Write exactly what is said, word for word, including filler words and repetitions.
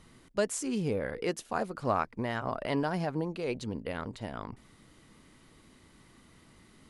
But see here, it's five o'clock now, and I have an engagement downtown.